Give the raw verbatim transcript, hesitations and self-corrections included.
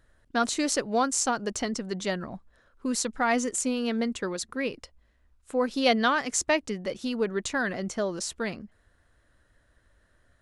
Malchus at once sought the tent of the general, whose surprise at seeing Amyntas was great, for he had not expected that he would return until the spring.